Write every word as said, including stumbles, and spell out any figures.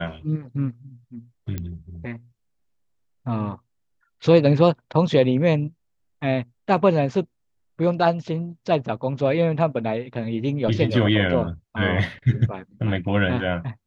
嗯嗯嗯嗯嗯，嗯嗯对，哦，所以等于说同学里面，哎，大部分人是不用担心在找工作，因为他本来可能已经有已经就现有的工作。业了，对，哦，明白明白。美国人这样。